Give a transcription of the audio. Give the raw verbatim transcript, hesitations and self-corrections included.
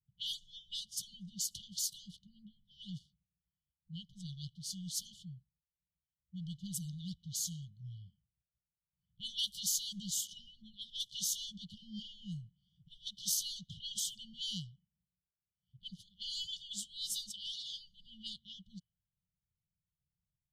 I will let some of this tough stuff bring you life. Not because I like to see you suffer, but because I like to see you grow. I like to see you be stronger. I like to see you become more. I like to see you closer to me. And for all of those reasons, I am going to let opposition.